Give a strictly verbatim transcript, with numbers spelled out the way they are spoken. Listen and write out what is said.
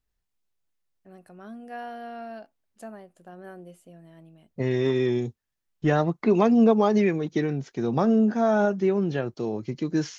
なんか漫画じゃないとダメなんですよね、アニメ。ええ、いや、僕、漫画もアニメもいけるんですけど、漫画で読んじゃうと、結局、